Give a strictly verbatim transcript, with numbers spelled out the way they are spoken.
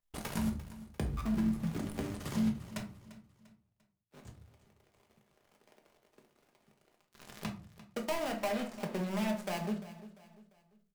Полиция понимает, что обычно